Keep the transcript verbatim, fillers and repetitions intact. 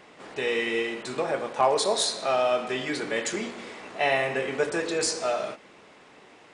They do not have a power source. Uh, they use a battery, and the inverter just uh,